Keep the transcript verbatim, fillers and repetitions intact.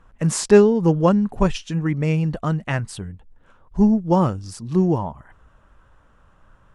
And still the one question remained unanswered. Who was Luar?